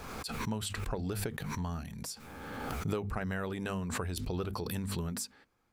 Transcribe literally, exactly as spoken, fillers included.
most prolific minds. Though primarily known for his political influence,